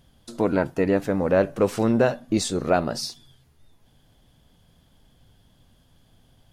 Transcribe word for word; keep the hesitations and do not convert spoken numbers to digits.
por la arteria femoral profunda y sus ramas.